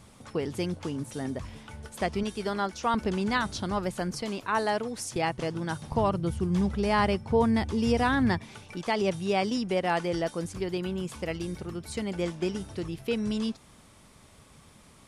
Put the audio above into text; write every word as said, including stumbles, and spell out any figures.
Wales e in Queensland. Stati Uniti. Donald Trump minaccia nuove sanzioni alla Russia, apre ad un accordo sul nucleare con l'Iran. Italia via libera del Consiglio dei Ministri all'introduzione del delitto di femminicidio.